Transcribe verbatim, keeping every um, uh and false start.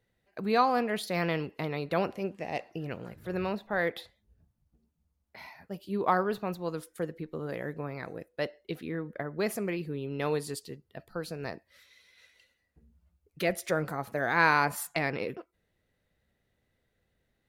we all understand, and, and I don't think that, you know, like for the most part, like you are responsible to, for the people that are going out with. But if you are with somebody who you know is just a, a person that gets drunk off their ass and it